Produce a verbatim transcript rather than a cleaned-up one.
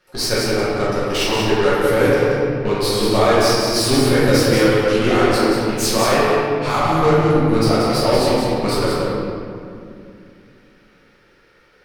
Gesessen hat, dann die Chance wegfällt. Und sobald es so fällt, dass wir G eins und G zwei haben wollen, gucken wir uns also das aussieht, was das